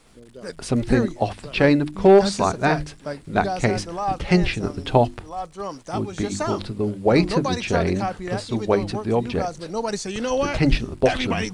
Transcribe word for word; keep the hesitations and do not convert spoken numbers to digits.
something off the chain, of course, like that. In that case, the tension at the top would be equal to the weight of the chain plus the weight of the object. The tension at the bottom